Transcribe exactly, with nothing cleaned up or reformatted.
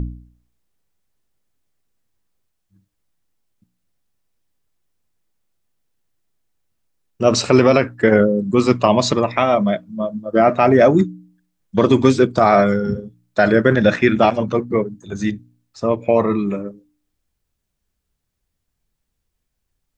لا بس خلي بالك، آه، الجزء بتاع مصر ده حقق م- م- مبيعات عالية قوي. برضو الجزء بتاع آه، بتاع اليابان الأخير ده عمل ضجة بنت لذينه بسبب حوار ال...